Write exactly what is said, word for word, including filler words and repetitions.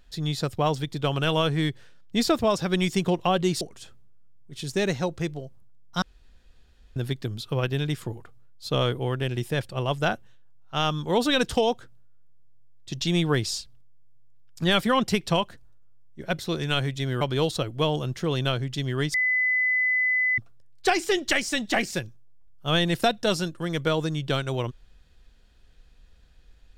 in New South Wales, Victor Dominello, who New South Wales have a new thing called I D Support, which is there to help people the victims of identity fraud, so or identity theft. I love that. Um, we're also going to talk to Jimmy Reese. Now, if you're on TikTok, you absolutely know who Jimmy. Probably also well and truly know who Jimmy Reese. Jason, Jason, Jason. I mean, if that doesn't ring a bell, then you don't know what I'm.